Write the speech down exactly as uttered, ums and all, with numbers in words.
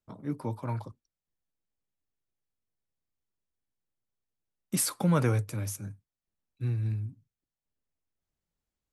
あ、よくわからんかった。え、そこまではやってないですね。うんうん。